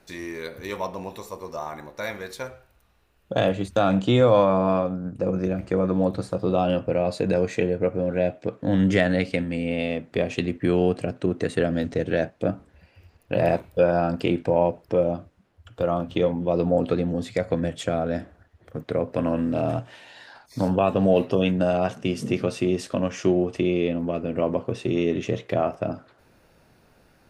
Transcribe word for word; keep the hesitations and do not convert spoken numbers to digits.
Sì, io vado molto stato d'animo. Te invece? Eh, ci sta, anch'io, devo dire, anche io vado molto stato d'animo, però se devo scegliere proprio un rap, un genere che mi piace di più tra tutti è sicuramente il rap. Mm. Rap, anche hip hop, però anch'io vado molto di musica commerciale. Purtroppo non, eh, non vado molto in artisti così sconosciuti, non vado in roba così ricercata.